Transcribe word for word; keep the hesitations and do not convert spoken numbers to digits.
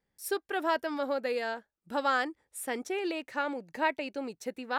सुप्रभातं महोदय, भवान् सञ्चयलेखाम् उद्घाटयितुम् इच्छति वा?